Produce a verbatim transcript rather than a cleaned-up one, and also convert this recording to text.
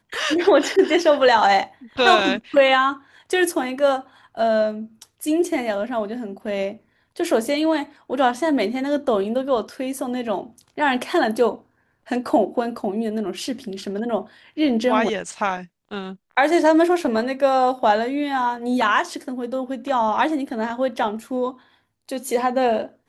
我真接受不了哎，那我很对，亏啊，就是从一个呃金钱角度上，我就很亏。就首先，因为我主要现在每天那个抖音都给我推送那种让人看了就很恐婚恐育的那种视频，什么那种认真挖伪，野菜，嗯，而且他们说什么那个怀了孕啊，你牙齿可能会都会掉啊，而且你可能还会长出就其他的。